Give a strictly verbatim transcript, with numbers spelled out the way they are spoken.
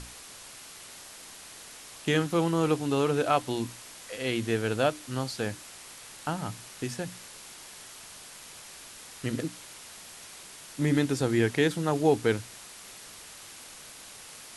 ¿Quién fue uno de los fundadores de Apple? Ey, de verdad, no sé. Ah, dice. Mi, men- mi mente sabía. ¿Qué es una Whopper?